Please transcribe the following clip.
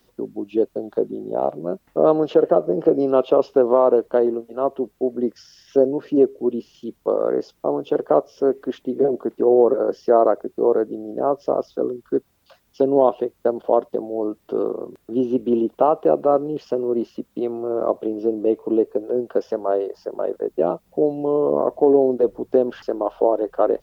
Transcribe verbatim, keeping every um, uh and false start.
buget încă din iarnă. Am încercat încă din această vară ca iluminatul public să nu fie cu risipă. Am încercat să câștigăm câte o oră seara, câte o oră dimineața, astfel încât să nu afectăm foarte mult vizibilitatea, dar nici să nu risipim aprinzând becurile când încă se mai, se mai vedea. Cum acolo unde putem și semafoare care